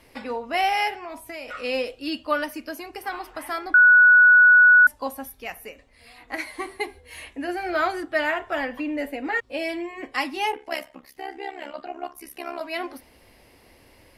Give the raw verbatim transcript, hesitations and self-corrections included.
llover, no sé, eh, y con la situación que estamos pasando, cosas que hacer. Entonces nos vamos a esperar para el fin de semana. En ayer, pues, porque ustedes vieron el otro vlog, si es que no lo vieron, pues